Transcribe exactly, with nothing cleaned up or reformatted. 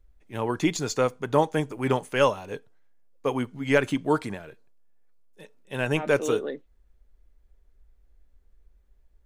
You know, we're teaching this stuff, but don't think that we don't fail at it, but we, we got to keep working at it. And I think Absolutely. that's a,